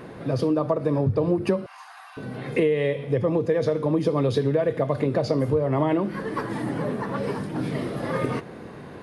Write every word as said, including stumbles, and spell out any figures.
La segunda parte me gustó mucho. Eh, después me gustaría saber cómo hizo con los celulares, capaz que en casa me puede dar una mano.